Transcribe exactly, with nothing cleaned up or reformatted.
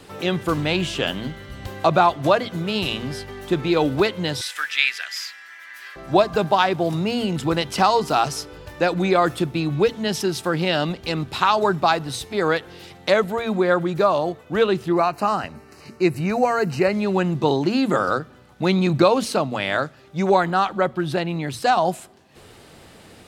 information about what it means to be a witness for Jesus. What the Bible means when it tells us that we are to be witnesses for Him, empowered by the Spirit everywhere we go, really throughout time. If you are a genuine believer, when you go somewhere, you are not representing yourself,